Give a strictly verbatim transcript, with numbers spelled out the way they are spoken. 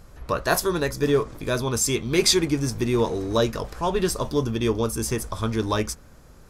But that's for my next video. If you guys want to see it, make sure to give this video a like. I'll probably just upload the video once this hits one hundred likes.